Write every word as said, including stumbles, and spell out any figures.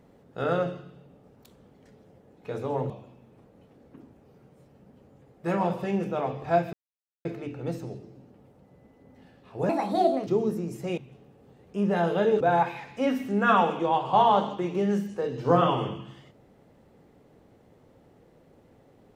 ها There are things that are perfectly permissible. However, here Josey is saying, if now your heart begins to drown,